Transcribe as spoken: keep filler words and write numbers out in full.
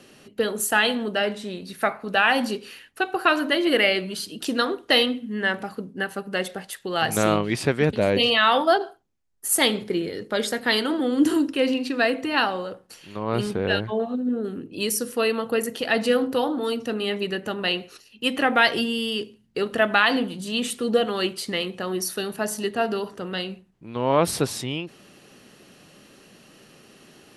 pensar em mudar de, de faculdade foi por causa das greves, e que não tem na, facu- na faculdade particular, assim. Não, isso é A gente verdade. tem aula sempre. Pode estar caindo o mundo que a gente vai ter aula. Nossa, é. Então, isso foi uma coisa que adiantou muito a minha vida também. E, traba e eu trabalho de dia e estudo à noite, né? Então, isso foi um facilitador também. Nossa, sim.